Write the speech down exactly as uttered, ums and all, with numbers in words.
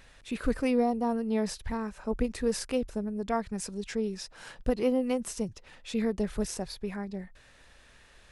She quickly ran down the nearest path, hoping to escape them in the darkness of the trees, but in an instant she heard their footsteps behind her.